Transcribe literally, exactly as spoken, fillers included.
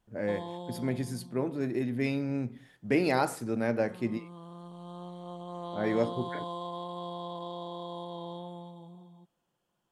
É, principalmente esses prontos, ele, ele vem bem ácido, né? Daquele. Aí o açúcar.